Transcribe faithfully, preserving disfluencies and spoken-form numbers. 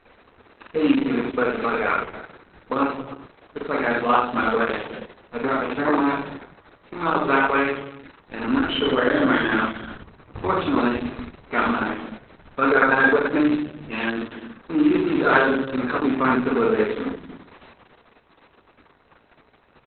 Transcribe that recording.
Hey, you can express the bug out. Well, looks like I've lost my way. I got my turn left, two miles that way, and I'm not sure where I am right now. Fortunately, got my bug out bag with me, and when you use these items, it can help me find civilization.